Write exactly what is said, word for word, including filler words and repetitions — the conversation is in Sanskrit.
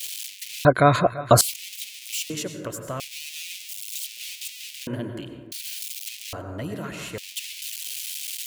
नैराश्य